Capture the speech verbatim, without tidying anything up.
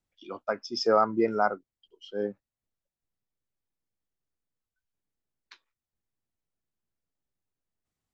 Aquí los taxis se van bien largos, entonces...